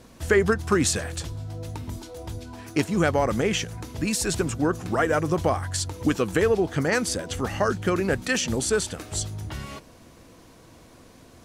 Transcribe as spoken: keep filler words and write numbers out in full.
Favorite preset. If you have automation, these systems work right out of the box with available command sets for hard-coding additional systems.